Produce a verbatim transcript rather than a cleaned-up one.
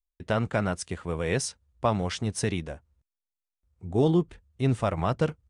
Капитан канадских вэ вэ эс, помощница Рида. Голубь, информатор,